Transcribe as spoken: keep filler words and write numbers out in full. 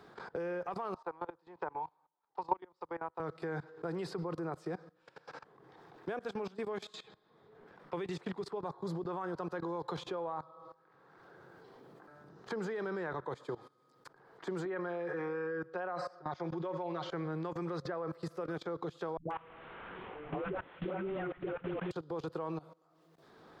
Advancem tydzień temu. Pozwoliłem sobie na takie na niesubordynację. Miałem też możliwość powiedzieć w kilku słowach ku zbudowaniu tamtego kościoła. Czym żyjemy my jako Kościół? Czym żyjemy teraz, naszą budową, naszym nowym rozdziałem w historii naszego Kościoła? Przed Boży Tron